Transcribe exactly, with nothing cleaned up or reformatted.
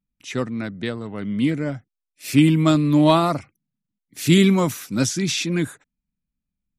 черно-белого мира, фильма нуар, фильмов, насыщенных